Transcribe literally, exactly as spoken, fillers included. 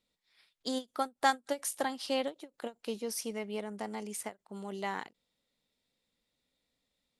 Y con tanto extranjero, yo creo que ellos sí debieron de analizar como la